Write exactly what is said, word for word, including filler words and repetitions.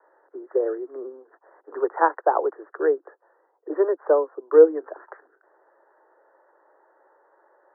be very mean, and to attack that which is great, is in itself a brilliant action.